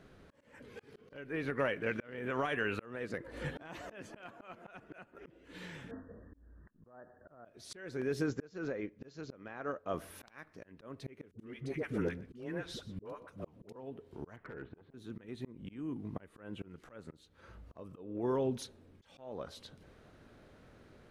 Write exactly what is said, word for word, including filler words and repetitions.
These are great. They're, I mean, the writers are amazing. so, but uh, seriously, this is this is a this is a matter of fact, and don't take it from me. Take it from the Guinness Book of World Records. This is amazing. You, my friends, are in the presence of the world's tallest